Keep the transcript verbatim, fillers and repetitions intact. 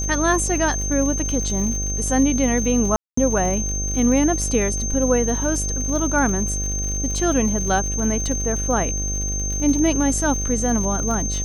At last I got through with the kitchen, the Sunday dinner being well underway, and ran upstairs to put away the host of little garments the children had left when they took their flight, and to make myself presentable at lunch.